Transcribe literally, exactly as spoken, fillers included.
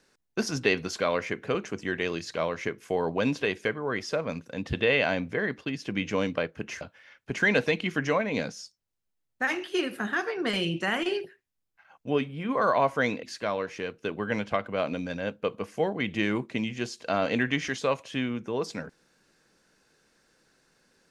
This is Dave, the Scholarship Coach, with your daily scholarship for Wednesday, February seventh. And today I'm very pleased to be joined by Patrina. Patrina, thank you for joining us. Thank you for having me, Dave. Well, you are offering a scholarship that we're going to talk about in a minute. But before we do, can you just uh, introduce yourself to the listener?